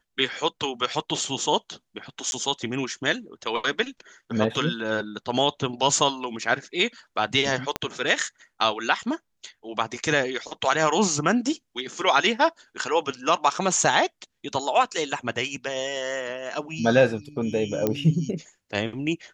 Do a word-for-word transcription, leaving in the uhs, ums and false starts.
بيحطوا بيحطوا الصوصات بيحطوا الصوصات يمين وشمال وتوابل. يحطوا ماشي. ال- الطماطم بصل ومش عارف ايه. بعديها يحطوا الفراخ او اللحمه. وبعد كده يحطوا عليها رز مندي ويقفلوا عليها ويخلوها بالاربع خمس ساعات. يطلعوها تلاقي اللحمه دايبه قوي. ما لازم تكون دايبة قوي. فاهمني؟